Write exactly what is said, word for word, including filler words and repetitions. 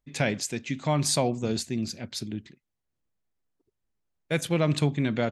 dictates that you can't solve those things absolutely. That's what I'm talking about